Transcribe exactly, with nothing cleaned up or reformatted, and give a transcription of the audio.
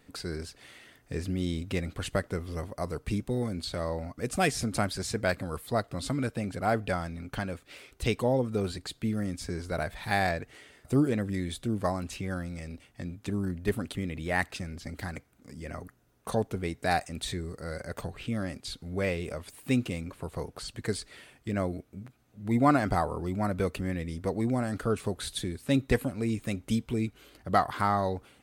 is is me getting perspectives of other people. And so it's nice sometimes to sit back and reflect on some of the things that I've done and kind of take all of those experiences that I've had through interviews, through volunteering, and, and through different community actions, and kind of, you know, cultivate that into a, a coherent way of thinking for folks. Because, you know, we want to empower, we want to build community, but we want to encourage folks to think differently, think deeply about how